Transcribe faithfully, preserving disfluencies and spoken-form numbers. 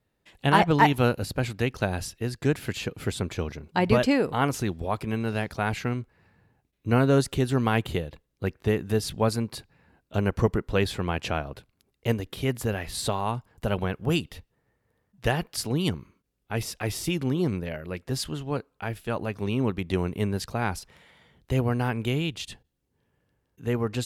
And I, I believe I, a, a special day class is good for ch- for some children. I do but too. Honestly, walking into that classroom, none of those kids were my kid. Like th- this wasn't an appropriate place for my child. And the kids that I saw, that I went, wait, that's Liam. I, I see Liam there. Like this was what I felt like Liam would be doing in this class. They were not engaged. They were just